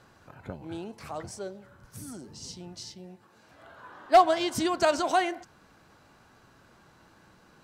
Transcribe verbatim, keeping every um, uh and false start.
名唐僧字星星，让我们一起用掌声欢迎。